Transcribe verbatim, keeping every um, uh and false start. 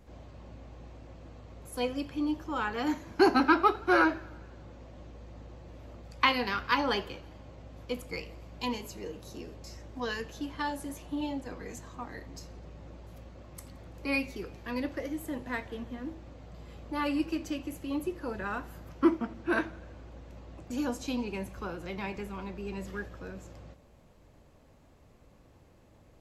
Slightly pina colada. I don't know, I like it. It's great, and it's really cute. Look, he has his hands over his heart. Very cute. I'm gonna put his scent pack in him. Now you could take his fancy coat off. Dale's changing his clothes. I know he doesn't want to be in his work clothes.